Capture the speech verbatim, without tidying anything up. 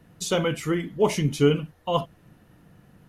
Cemetery, Washington, Arkansas.